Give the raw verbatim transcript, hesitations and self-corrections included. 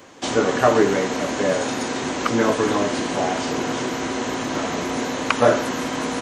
the recovery rate of their, you know, for going to class. And, um, but